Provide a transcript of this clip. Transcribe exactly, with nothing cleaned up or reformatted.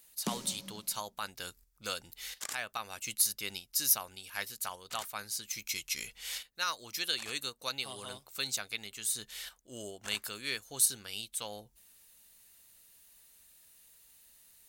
超级多超棒的人，他有办法去指点你，至少你还是找得到方式去解决。那我觉得有一个观念我能分享给你，就是我每个月或是每一周